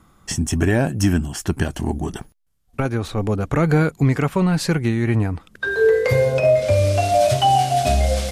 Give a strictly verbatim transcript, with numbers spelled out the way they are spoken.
сентября девяносто пятого года. Радио «Свобода», Прага. У микрофона Сергей Юринян.